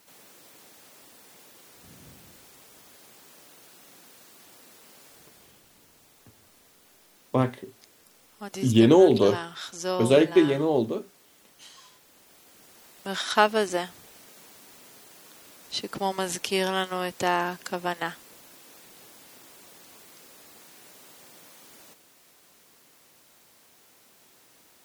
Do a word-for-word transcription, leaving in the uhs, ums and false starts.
Bak Hadi yeni oldu. Özellikle yeni oldu. מרחב הזה, שכמו מזכיר לנו את הכוונה.